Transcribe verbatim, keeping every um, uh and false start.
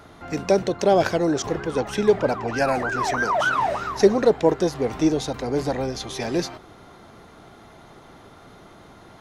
En tanto, trabajaron los cuerpos de auxilio para apoyar a los lesionados. Según reportes vertidos a través de redes sociales,